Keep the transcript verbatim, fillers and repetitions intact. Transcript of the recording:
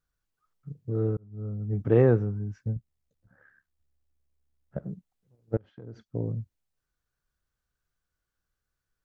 de, de empresas e assim. Deve ser esse problema.